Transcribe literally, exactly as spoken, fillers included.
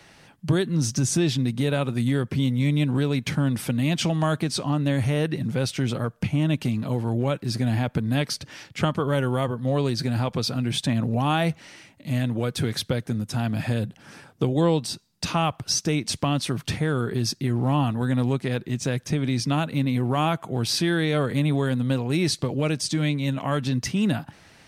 Britain's decision to get out of the European Union really turned financial markets on their head. Investors are panicking over what is going to happen next. Trumpet writer Robert Morley is going to help us understand why and what to expect in the time ahead. The world's top state sponsor of terror is Iran. We're going to look at its activities not in Iraq or Syria or anywhere in the Middle East, but what it's doing in Argentina.